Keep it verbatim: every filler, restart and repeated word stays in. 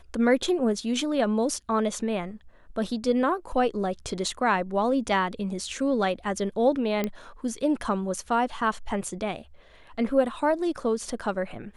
The merchant was usually a most honest man, but he did not quite like to describe Wali Dad in his true light as an old man whose income was five halfpence a day, and who had hardly clothes to cover him.